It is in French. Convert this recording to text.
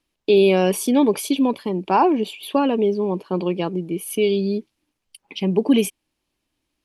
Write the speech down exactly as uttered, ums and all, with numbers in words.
Et euh, sinon, donc si je m'entraîne pas, je suis soit à la maison en train de regarder des séries. J'aime beaucoup les séries.